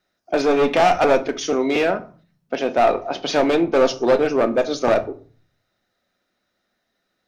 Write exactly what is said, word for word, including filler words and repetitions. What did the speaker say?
Es dedicà a la taxonomia vegetal, especialment de les colònies holandeses de l'època.